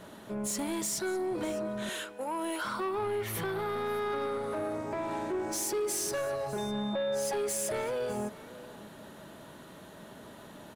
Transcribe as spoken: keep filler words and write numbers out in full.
這生命會開花，是生是死。